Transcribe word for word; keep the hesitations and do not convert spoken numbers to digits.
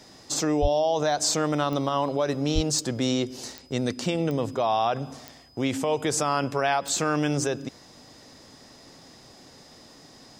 through all that Sermon on the Mount, what it means to be in the kingdom of God. We focus on perhaps sermons that